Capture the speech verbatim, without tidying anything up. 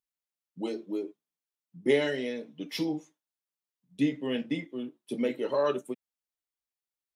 with with burying the truth deeper and deeper to make it harder for